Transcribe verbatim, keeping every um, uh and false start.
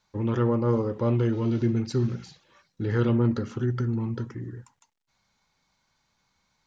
Una rebanada de pan de iguales dimensiones, ligeramente frita en mantequilla.